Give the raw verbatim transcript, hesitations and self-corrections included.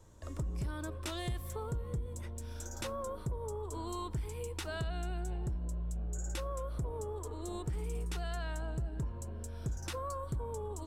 What kind of bullet for ooh, paper? Ooh, paper. Ooh.